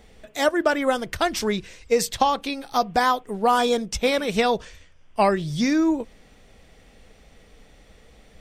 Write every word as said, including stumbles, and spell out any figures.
Everybody around the country is talking about Ryan Tannehill. Are you